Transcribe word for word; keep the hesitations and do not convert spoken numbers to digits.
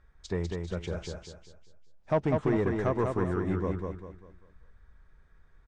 stage such as helping create a cover for your ebook,